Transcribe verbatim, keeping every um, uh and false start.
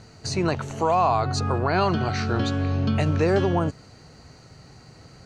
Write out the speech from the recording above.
I've seen like frogs around mushrooms, and they're the ones